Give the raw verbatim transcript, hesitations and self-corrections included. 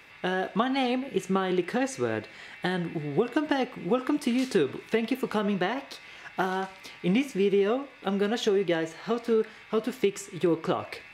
Uh, my name is Miley Curseword, and welcome back, welcome to YouTube. Thank you for coming back. Uh, in this video, I'm gonna show you guys how to how to fix your clock.